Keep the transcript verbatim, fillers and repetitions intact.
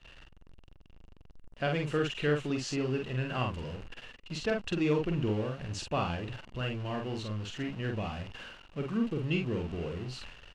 Having first carefully sealed it in an envelope, he stepped to the open door and spied, playing marbles on the street nearby, a group of Negro boys